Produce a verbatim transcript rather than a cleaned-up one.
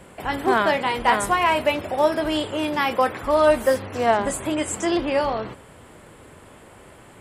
I'll hook हाँ, करना है. That's हाँ. why I went all the way in. I got hurt. The, yeah. This thing is still here.